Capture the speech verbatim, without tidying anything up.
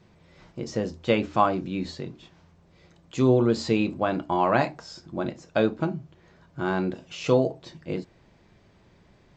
It says J five usage. Dual receive when R X, when it's open, and short is